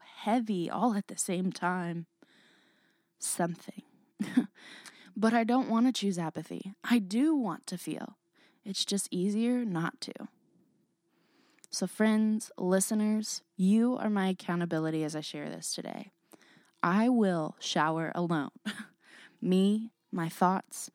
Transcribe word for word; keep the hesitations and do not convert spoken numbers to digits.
heavy all at the same time. Something. But I don't want to choose apathy. I do want to feel. It's just easier not to. So friends, listeners, you are my accountability as I share this today. I will shower alone. Me, my thoughts,